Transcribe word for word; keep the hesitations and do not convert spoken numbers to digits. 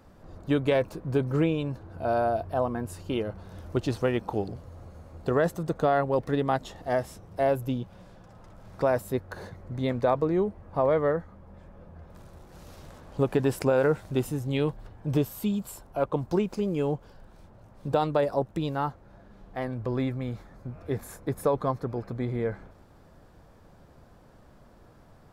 you get the green uh, elements here, which is very cool. The rest of the car, well, pretty much as as the classic B M W. However, look at this leather. This is new. The seats are completely new, done by Alpina, and believe me, it's it's so comfortable to be here.